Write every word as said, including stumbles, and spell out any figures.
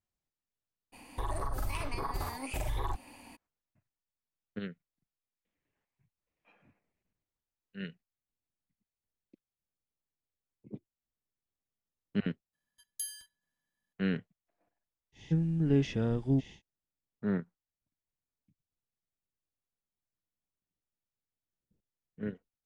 مم. مم. مم. مم. شمل شاغو. مم. مم.